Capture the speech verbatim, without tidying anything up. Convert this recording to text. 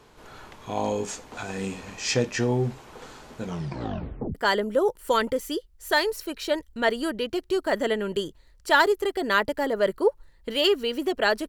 of a schedule that I'm కాలంలో fantasy, science fiction మరియు detective కథల నుండి చారిత్రక నాటకాల వరకు రే వివిధ ప్రాజెక్టులను నిర్వహించారు.